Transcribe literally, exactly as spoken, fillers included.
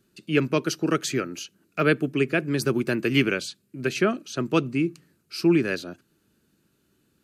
i amb poques correccions, haver publicat més de vuitanta llibres. D'això se'n pot dir solidesa.